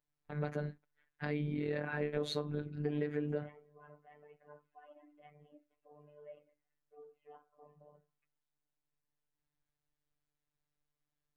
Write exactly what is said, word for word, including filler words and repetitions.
عامة هي... هيوصل لل- للليفل ده.